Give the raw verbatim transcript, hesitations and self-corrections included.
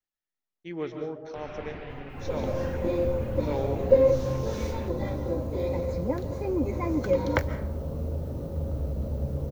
He was more confident in himself, though.